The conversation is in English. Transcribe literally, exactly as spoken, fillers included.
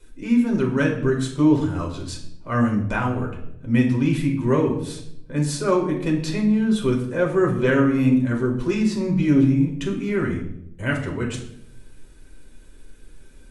Even the red brick schoolhouses are embowered amid leafy groves, and so it continues with ever-varying, ever-pleasing beauty to Erie, after which